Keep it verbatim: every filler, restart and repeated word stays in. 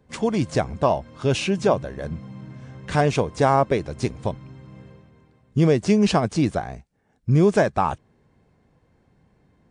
出力讲道和施教的人，堪受加倍的敬奉。因为经上记载，牛在打